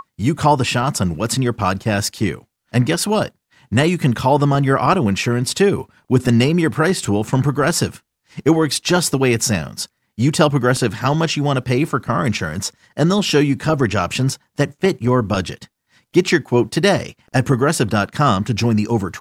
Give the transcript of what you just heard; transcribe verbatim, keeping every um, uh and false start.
You call the shots on what's in your podcast queue. And guess what? Now you can call them on your auto insurance too with the Name Your Price tool from Progressive. It works just the way it sounds. You tell Progressive how much you want to pay for car insurance, and they'll show you coverage options that fit your budget. Get your quote today at progressive dot com to join the over